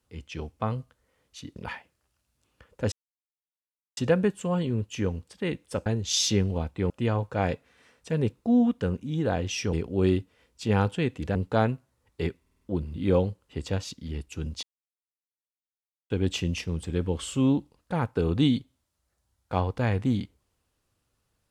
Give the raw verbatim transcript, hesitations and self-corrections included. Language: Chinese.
的石棒是来。但是，是咱要怎样将这个咱生活中了解，这样久长以来上的话，真做伫咱间的运用，或者是伊的存在。特别亲像一个牧师教道理、交代你，